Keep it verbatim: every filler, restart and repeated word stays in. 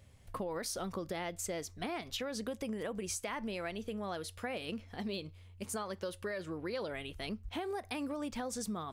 Of course, Uncle Dad says, man, sure is a good thing that nobody stabbed me or anything while I was praying. I mean, it's not like those prayers were real or anything. Hamlet angrily tells his mom,